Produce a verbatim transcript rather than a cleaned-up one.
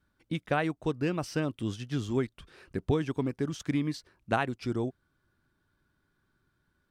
e Caio Kodama Santos, de dezoito. Depois de cometer os crimes, Dário tirou